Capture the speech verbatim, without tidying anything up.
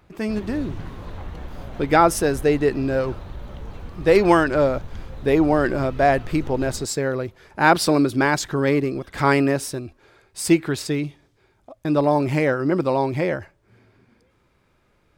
thing to do. But God says they didn't know. They weren't uh, they weren't uh, bad people necessarily. Absalom is masquerading with kindness and secrecy and the long hair. Remember the long hair.